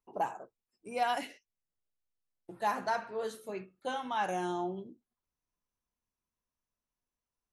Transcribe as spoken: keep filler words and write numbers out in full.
compraram. E a... o cardápio hoje foi camarão,